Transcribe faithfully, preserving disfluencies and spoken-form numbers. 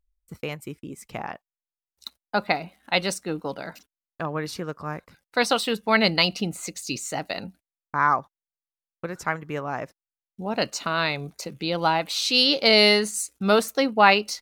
the Fancy Feast cat. Okay, I just Googled her. Oh, what does she look like? First of all, she was born in nineteen sixty-seven. Wow. What a time to be alive. What a time to be alive. She is mostly white